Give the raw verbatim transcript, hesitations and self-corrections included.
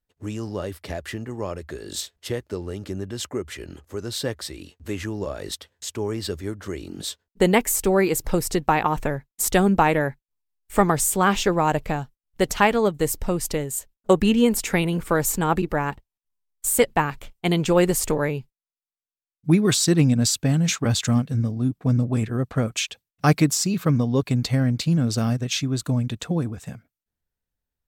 Real-life captioned eroticas. Check the link in the description for the sexy, visualized stories of your dreams. The next story is posted by author Stonebiter from r slash erotica. The title of this post is Obedience Training for a Snobby Brat. Sit back and enjoy the story. We were sitting in a Spanish restaurant in the Loop when the waiter approached. I could see from the look in Tarantino's eye that she was going to toy with him.